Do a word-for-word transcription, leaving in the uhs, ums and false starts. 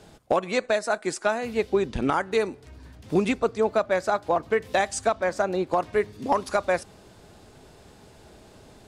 और ये पैसा किसका है? ये कोई धनाढ्य पूंजीपतियों का पैसा, कॉर्पोरेट टैक्स का पैसा नहीं, कॉर्पोरेट बॉन्ड्स का पैसा